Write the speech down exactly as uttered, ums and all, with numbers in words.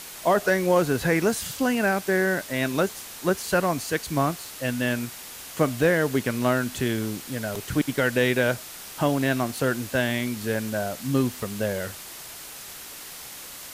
our thing was is, hey, let's fling it out there and let's let's set on six months, and then from there we can learn to, you know, tweak our data, hone in on certain things, and uh, move from there.